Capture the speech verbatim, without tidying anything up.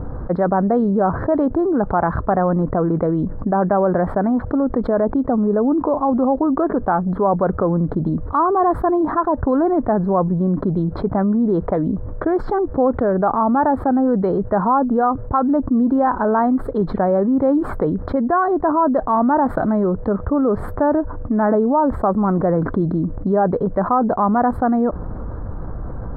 جابنده یا ښه ریټینګ لپاره خپرونې تولیدوي. دا ډول رسنۍ خپلو تجارتي تمویلونکو او د هغوی ګټو ته ځواب ورکوونکي دي. عامه رسنۍ هغه ټولنې ته ځواب ویونکي دي چې تمویل یې کوي. کریسټین پورټر د عامه رسنیو د اتحاد یا پبلک میډیا الاینس اجرایوي رئیس دی چې دا اتحاد د عامه رسنیو تر ټولو ستر نړیوال سازمان ګڼل کیږي یا د اتحاد د عامه رسنیو